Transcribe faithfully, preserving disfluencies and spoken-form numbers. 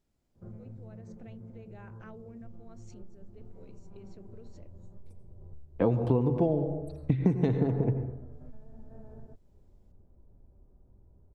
oito horas para entregar a urna com as cinzas depois. Esse é o processo. É um plano bom.